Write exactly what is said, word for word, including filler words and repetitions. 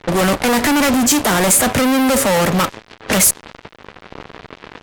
e la camera digitale sta prendendo forma. Presto